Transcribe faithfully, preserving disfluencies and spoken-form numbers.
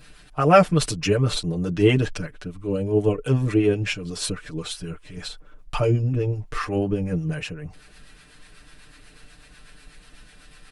I left Mister Jimison and the day detective going over every inch of the circular staircase, pounding, probing and measuring.